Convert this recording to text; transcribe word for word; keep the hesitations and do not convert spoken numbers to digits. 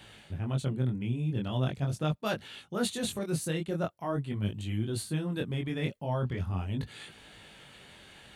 and how much I'm going to need and all that kind of stuff. But let's just, for the sake of the argument, Jude, assume that maybe they are behind.